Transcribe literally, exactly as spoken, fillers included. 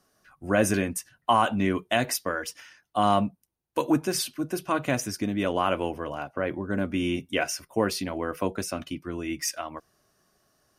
resident Ottoneu expert. Um, but with this, with this podcast, there's going to be a lot of overlap, right? We're going to be, yes, of course, you know, we're focused on keeper leagues. Um, we're